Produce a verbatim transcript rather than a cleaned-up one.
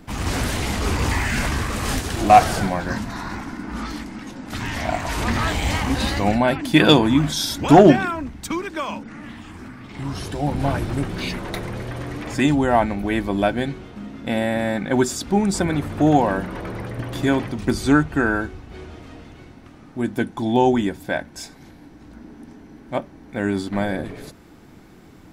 A lot smarter. Wow. You stole my kill. You stole it. Two to go. You stole my milkshake. See, we're on wave eleven, and it was Spoon seventy-four who killed the Berserker with the glowy effect. Oh, there's my